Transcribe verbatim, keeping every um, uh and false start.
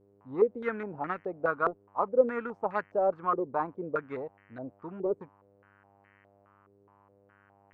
ATM ನಿಂದ ಹಣ ತೆಗೆದಾಗ ಅದ್ರ ಮೇಲೂ ಸಹ ಚಾರ್ಜ್ ಮಾಡೋ ಬ್ಯಾಂಕಿನ ಬಗ್ಗೆ ನಂಗೆ ತುಂಬಾ ಸಿಟ್ಟು.